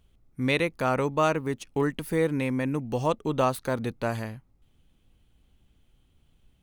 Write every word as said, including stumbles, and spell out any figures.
ਮੇਰੇ ਕਾਰੋਬਾਰ ਵਿੱਚ ਉਲਟਫੇਰ ਨੇ ਮੈਨੂੰ ਬਹੁਤ ਉਦਾਸ ਕਰ ਦਿੱਤਾ ਹੈ।